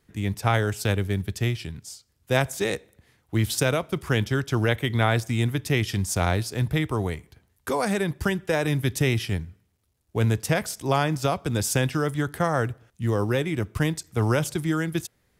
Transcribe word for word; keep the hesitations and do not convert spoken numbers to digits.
the entire set of invitations. That's it. We've set up the printer to recognize the invitation size and paperweight. Go ahead and print that invitation. When the text lines up in the center of your card, you are ready to print the rest of your invitation.